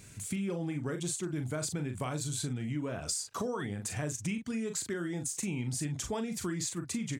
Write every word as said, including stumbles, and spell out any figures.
Fee-only registered investment advisors in the U S, Corient has deeply experienced teams in twenty-three strategic